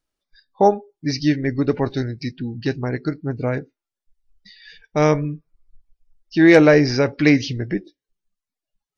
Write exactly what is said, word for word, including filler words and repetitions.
home. This gives me a good opportunity to get my recruitment drive. Um, he realizes I played him a bit.